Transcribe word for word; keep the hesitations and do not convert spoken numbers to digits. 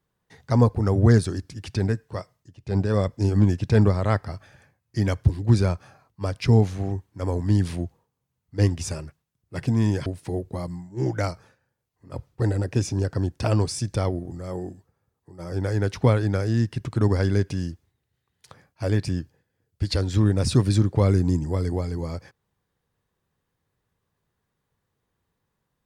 Kama kuna uwezo ikitendekwa ikitendewa mimi ikitendwa haraka inapunguza machovu na maumivu mengi sana. Lakini kwa muda unakwenda na kesi miaka mitano sita una, una ina, inachukua ina hii kitu kidogo haileti haileti picha nzuri na sio vizuri kwa wale nini wale wale wa